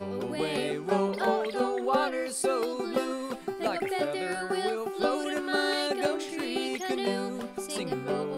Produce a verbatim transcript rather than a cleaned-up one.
Away roll all the water so blue, like a feather we'll float in my gum tree canoe, singing roll.